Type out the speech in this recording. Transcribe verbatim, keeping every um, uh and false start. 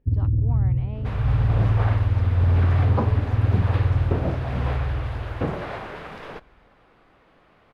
Doc Warren, eh?